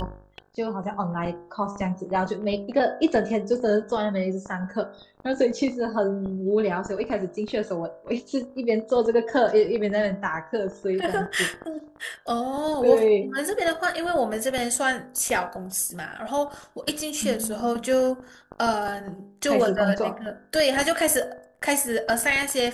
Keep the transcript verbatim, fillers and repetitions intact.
就好像 online course 这样子，然后就每一个一整天就真的坐在那边一直上课，然后所以其实很无聊。所以我一开始进去的时候，我我一直一边做这个课，一一边在那边打瞌睡这样子。哦，我我们这边的话，因为我们这边算小公司嘛，然后我一进去的时候就，呃，就我的那个，对，他就开始开始 assign 那些